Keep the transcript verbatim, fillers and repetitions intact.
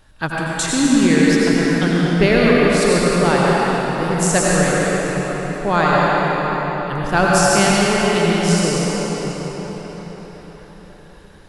After two years of an unbearable sort of life, they had separated, quiet, and without scandal of any sort.